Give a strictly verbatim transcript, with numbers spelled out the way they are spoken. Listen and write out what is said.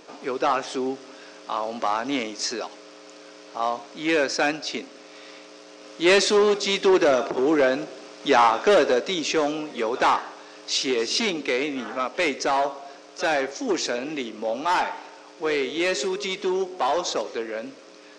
犹大书啊，我们把它念一次哦。好，一二三，请。耶稣基督的仆人雅各的弟兄犹大，写信给你们被召在父神里蒙爱，为耶稣基督保守的人，